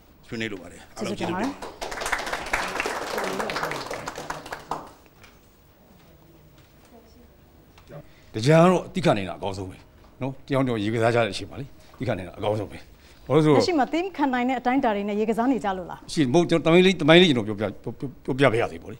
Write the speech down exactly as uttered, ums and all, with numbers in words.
ဆွေးနွေးလိုပါတယ်အားလုံးကျေးဇူးတင်ပါတယ်တရားတော့တိခတ်နေတာအကောင်းဆုံးပဲနော်တယောက်တယောက်ရေကစားကြတဲ့အချိန်ပါလေတိခတ်နေတာအကောင်းဆုံးပဲဘာလို့ဆိုတော့ရှိမှတင်းခံနိုင်တဲ့အတိုင်းတာတွေနဲ့ရေကစားနေကြလို့လားရှိမဟုတ်ကျွန်တော်တမိုင်းလေးတမိုင်းလေးကျွန်တော်ပြောပြပြောပြပြရသေးပေါ့လေ